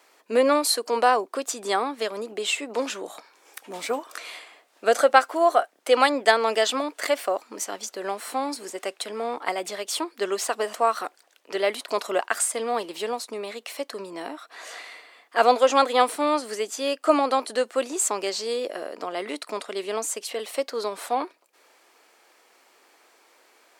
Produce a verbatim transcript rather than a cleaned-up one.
Menant ce combat au quotidien, Véronique Béchu, bonjour. Bonjour. Votre parcours témoigne d'un engagement très fort au service de l'enfance. Vous êtes actuellement à la direction de l'Observatoire de la lutte contre le harcèlement et les violences numériques faites aux mineurs. Avant de rejoindre e-Enfance, vous étiez commandante de police engagée dans la lutte contre les violences sexuelles faites aux enfants.